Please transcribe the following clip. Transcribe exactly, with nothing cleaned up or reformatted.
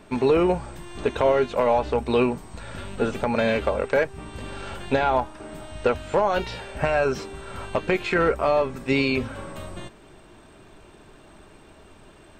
blue. The cards are also blue. This is the combination color, okay? Now, the front has a picture of the